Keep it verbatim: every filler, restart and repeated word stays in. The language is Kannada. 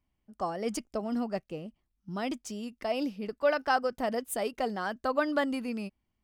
ಕಾಲೇಜಿಗ್ ತಗೊಂಡ್ಹೋಗಕ್ಕೆ ಮಡ್ಚಿ ಕೈಲ್ ಹಿಡ್ಕೊಳಕ್ಕಾಗೋ ಥರದ್ ಸೈಕಲ್‌ನ ತಗೊಂಡ್ಬಂದಿದೀನಿ.